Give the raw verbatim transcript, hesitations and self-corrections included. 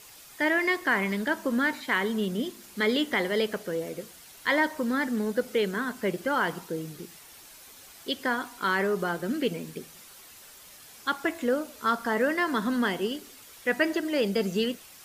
Corona కారణంగా కుమార్ శాలినిని మళ్ళీ కలవలేకపోయాడు. అలా కుమార్ మూగ ప్రేమ అక్కడితో ఆగిపోయింది. ఇక ఆరో భాగం వినండి. అప్పట్లో ఆ కరోనా మహమ్మారి ప్రపంచంలో ఎందరి జీవి